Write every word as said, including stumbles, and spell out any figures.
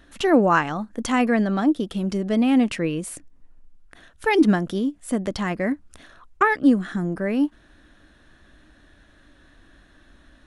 After a while, the tiger and the monkey came to the banana trees. "Friend Monkey," said the tiger, "aren't you hungry?"